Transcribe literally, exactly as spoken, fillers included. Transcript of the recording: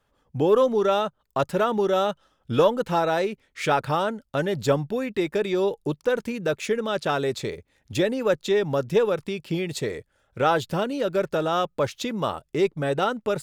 બોરોમુરા, અથરામુરા, લોંગથારાઈ, શાખાન અને જમ્પુઈ ટેકરીઓ ઉત્તરથી દક્ષિણમાં ચાલે છે, જેની વચ્ચે મધ્યવર્તી ખીણ છે, રાજધાની અગરતલા પશ્ચિમમાં એક મેદાન પર